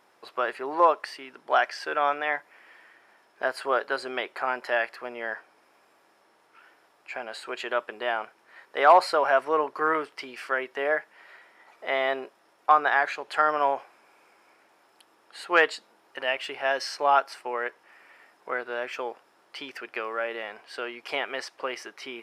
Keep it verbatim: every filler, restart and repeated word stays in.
But if you look, see the black soot on there? That's what doesn't make contact when you're trying to switch it up and down. They also have little groove teeth right there, and on the actual terminal switch it actually has slots for it where the actual teeth would go right in, so you can't misplace the teeth.